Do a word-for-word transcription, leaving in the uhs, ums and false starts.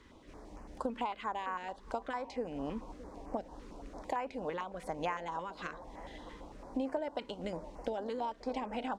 คุณแพรธาราก็ใกล้ถึงหมดใกล้ถึงเวลาหมดสัญญาแล้วอะค่ะนี่ก็เลยเป็นอีกหนึ่งตัวเลือกที่ทำให้ทาง